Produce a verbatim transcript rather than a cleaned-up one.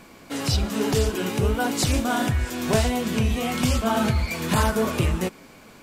친구들을 불렀지만 왜 네 얘기만 하고 있는